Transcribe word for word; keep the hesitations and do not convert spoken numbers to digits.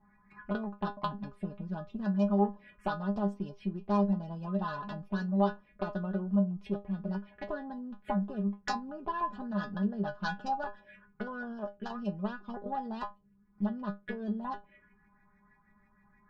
โรคตับอ่อนอักเสบคุณจอนที่ทำให้เขาสามารถจะเสียชีวิตได้ภายในระยะเวลาอันสั้นเพราะว่ากว่าจะมารู้มันเฉียบพลันไปแล้วอาจารย์มันสังเกตกันไม่ได้ขนาดนั้นเลยเหรอคะแค่ว่าเออเราเห็นว่าเขาอ้วนแล้วน้ำหนักเกินแล้ว